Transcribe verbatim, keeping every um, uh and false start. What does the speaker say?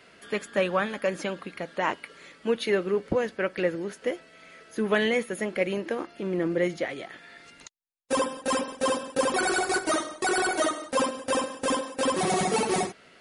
Text Taiwan, la canción Quick Attack. Muy chido grupo, espero que les guste. Súbanle, estás en Carinto y mi nombre es Yaya.